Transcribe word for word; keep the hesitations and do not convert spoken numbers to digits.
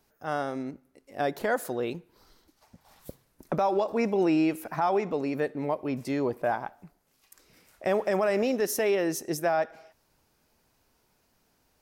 um, uh, carefully about what we believe, how we believe it, and what we do with that. And, and what I mean to say is, is that